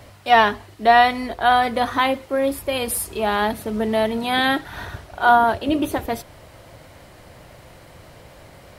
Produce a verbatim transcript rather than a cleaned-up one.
Ya, dan uh, The High Priestess ya, sebenarnya uh, ini bisa fast